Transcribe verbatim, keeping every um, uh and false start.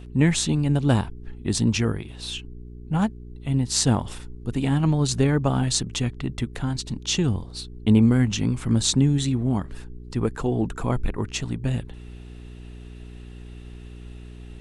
Nursing in the lap is injurious, not in itself, but the animal is thereby subjected to constant chills in emerging from a snoozy warmth to a cold carpet or chilly bed.